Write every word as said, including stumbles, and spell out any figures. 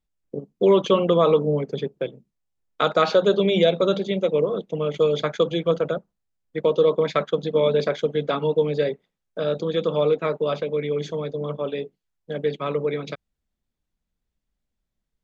তো প্রচন্ড ভালো ঘুম হইতো শীতকালে। আর তার সাথে তুমি ইয়ার কথাটা চিন্তা করো, তোমার স- শাকসবজির কথাটা, যে কত রকমের শাকসবজি পাওয়া যায়, শাকসবজির দামও কমে যায়। আহ, তুমি যেহেতু হলে থাকো, আশা করি ওই সময় তোমার হলে বেশ ভালো পরিমাণ